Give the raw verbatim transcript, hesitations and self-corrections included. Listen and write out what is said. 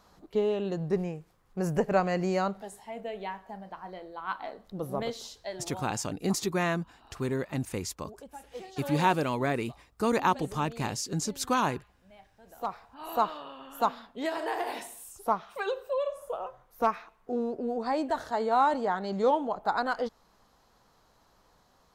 كل الدنيا مزدهرة مالياً. بس هيدا يعتمد على العقل بالضبط. مش Masterclass on Instagram, Twitter, and Facebook. If you haven't already, go to Apple Podcasts and subscribe. صح صح صح يا ناس صح في الفرصة صح. وهيدا خيار يعني اليوم وقت أنا